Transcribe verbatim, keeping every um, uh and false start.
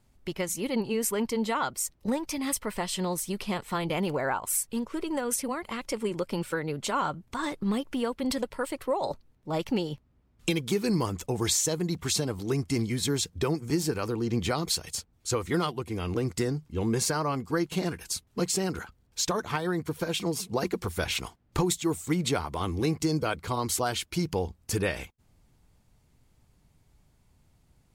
Because you didn't use LinkedIn Jobs. LinkedIn has professionals you can't find anywhere else, including those who aren't actively looking for a new job, but might be open to the perfect role, like me. In a given month, over seventy percent of LinkedIn users don't visit other leading job sites. So if you're not looking on LinkedIn, you'll miss out on great candidates, like Sandra. Start hiring professionals like a professional. Post your free job on linkedin dot com slash people today.